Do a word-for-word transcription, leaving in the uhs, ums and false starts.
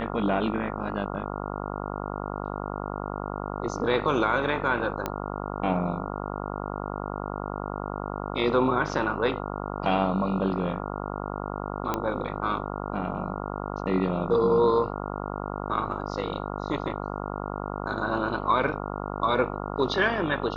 को लाल ग्रह कहा जाता है? इस ग्रह को लाल ग्रह कहा जाता है? हाँ ये तो मार्स है ना भाई? हाँ मंगल ग्रह। मंगल ग्रह, हाँ हाँ सही जवाब तो हाँ हाँ सही है। और और पूछ रहा है, मैं पूछ